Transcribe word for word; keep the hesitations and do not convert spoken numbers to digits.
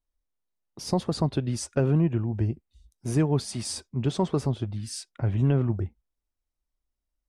cent soixante-dix avenue de Loubet, zéro six, deux cent soixante-dix à Villeneuve-Loubet